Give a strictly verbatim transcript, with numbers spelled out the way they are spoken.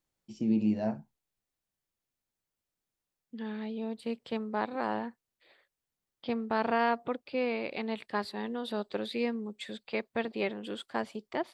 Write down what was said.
visibilidad. Ay, oye, qué embarrada. Qué embarrada porque en el caso de nosotros y de muchos que perdieron sus casitas,